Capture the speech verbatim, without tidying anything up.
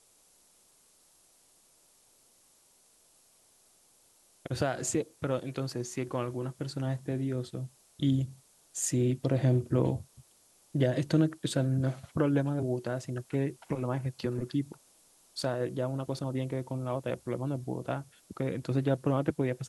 O sea, sí, pero entonces, si con algunas personas es tedioso y si, por ejemplo, ya esto no, o sea, no es problema de Bogotá, sino que es problema de gestión de equipo. O sea, ya una cosa no tiene que ver con la otra, el problema no es Bogotá, porque entonces ya el problema te podía pasar